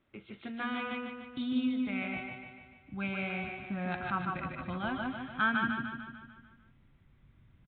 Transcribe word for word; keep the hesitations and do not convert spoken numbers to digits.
it's just a nice, easy way to have a bit of colour. And